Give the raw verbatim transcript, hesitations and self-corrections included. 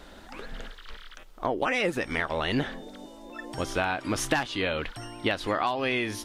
Oh, what is it, Marilyn? What's that? Mustachioed. Yes, we're always